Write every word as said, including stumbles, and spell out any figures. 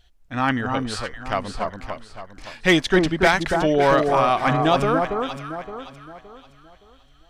And I'm your host, Calvin Calvin Calvin. Hey, it's great to be back for uh, another